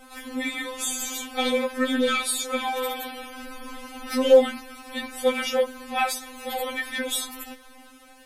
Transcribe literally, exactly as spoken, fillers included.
Drawn in Photoshop, plastic, or diffuse.